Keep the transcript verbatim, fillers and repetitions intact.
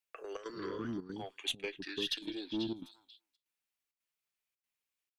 Alumni or prospective students